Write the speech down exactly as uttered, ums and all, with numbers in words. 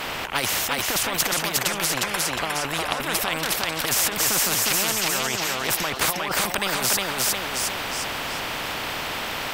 I think this one's going to be a doozy. Uh, the other thing is, since this is January, if my power company was